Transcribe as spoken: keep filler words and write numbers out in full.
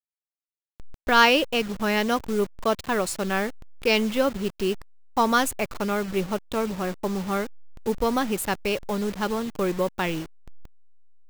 প্ৰায়ে এক ভয়ানক ৰূপকথা ৰচনাৰ কেন্দ্ৰীয় ভীতিক সমাজ এখনৰ বৃহত্তৰ ভয়সমূহৰ উপমা হিচাপে অনুধাৱন কৰিব পাৰি।